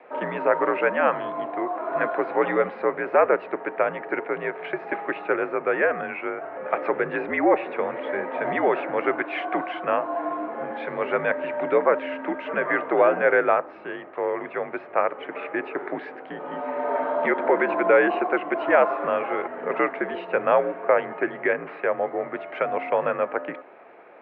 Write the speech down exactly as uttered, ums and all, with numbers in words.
Jakimi zagrożeniami? I tu pozwoliłem sobie zadać to pytanie, które pewnie wszyscy w Kościele zadajemy, że a co będzie z miłością? Czy, czy miłość może być sztuczna? Czy możemy jakieś budować sztuczne, wirtualne relacje i to ludziom wystarczy w świecie pustki? I, i odpowiedź wydaje się też być jasna, że, że oczywiście nauka, inteligencja mogą być przenoszone na takich